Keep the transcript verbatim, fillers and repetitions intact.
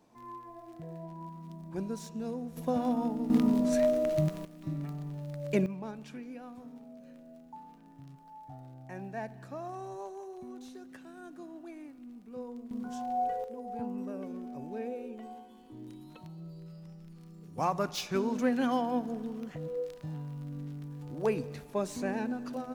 When the snow falls in Montreal and that cold Chicago wind blows November away, while the children all wait for Santa Claus